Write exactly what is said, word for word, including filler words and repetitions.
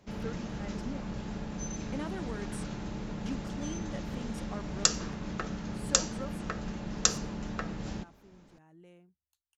thirty times more. In other words, you claim that things are broken. So broken.